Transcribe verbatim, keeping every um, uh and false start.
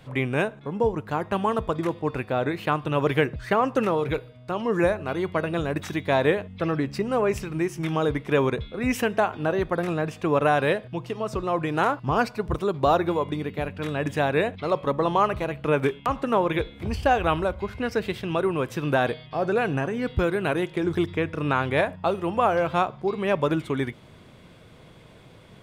அப்படின்னு ரொம்ப ஒரு காட்டமான பதிவை போட்டிருக்காரு சாந்தனு அவர்கள். சாந்தனு அவர்கள் தமிழ்ல நிறைய படங்கள் நடிச்சிருக்காரு. தன்னுடைய சின்ன வயசுல இருந்தே சினிமால இருக்கிறவர். ரீசெண்டா நிறைய படங்கள் நடிச்சிட்டு வர்றாரு. முக்கியமா சொல்லணும் அப்படின்னா மாஸ்டர் படத்துல பார்கவ் அப்படிங்கிற கேரக்டர்ல நடிச்சாரு. நல்ல பிரபலமான கேரக்டர் அது. சாந்தனு அவர்கள் இன்ஸ்டாகிராம்ல கொஸ்டின் செஷன் மாதிரி ஒன்று வச்சிருந்தாரு. அதுல நிறைய பேர் நிறைய கேள்விகள் கேட்டிருந்தாங்க. அது ரொம்ப அழகா பொறுமையா பதில் சொல்லியிருக்கு.